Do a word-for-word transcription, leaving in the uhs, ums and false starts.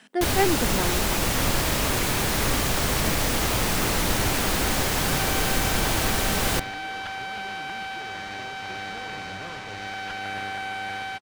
They're friends of mine.